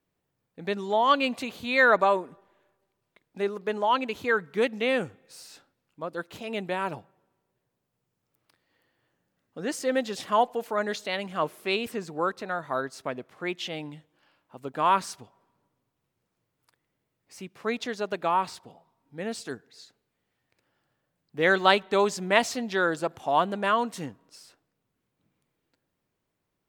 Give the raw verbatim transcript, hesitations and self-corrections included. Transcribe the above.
They've been longing to hear about, they've been longing to hear good news about their king in battle. Well, this image is helpful for understanding how faith is worked in our hearts by the preaching of the gospel. See, preachers of the gospel, ministers, they're like those messengers upon the mountains.